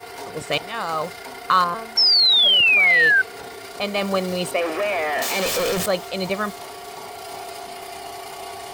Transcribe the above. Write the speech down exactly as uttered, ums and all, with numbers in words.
We'll say no. Um, but it's like, and then when we say where, and it, it's like in a different